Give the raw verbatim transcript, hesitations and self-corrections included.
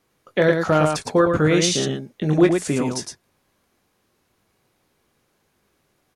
Aircraft Corporation in Whitfield.